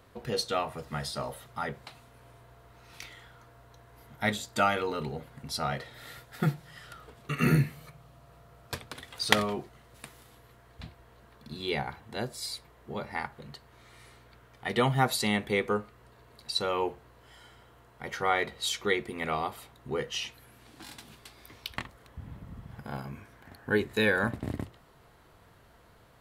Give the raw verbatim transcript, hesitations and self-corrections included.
pissed off with myself. I I just died a little inside. So yeah, that's what happened. I don't have sandpaper, so I tried scraping it off, which um, right there